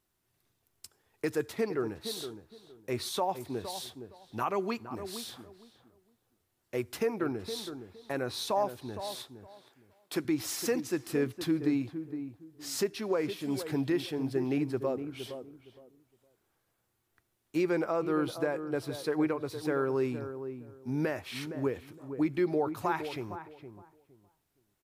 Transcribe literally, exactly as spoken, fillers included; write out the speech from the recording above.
It's a tenderness, a softness, not a weakness. A tenderness and a softness to be sensitive to the situations, conditions, and needs of others. Even others that necessar- we don't necessarily mesh with. We do more clashing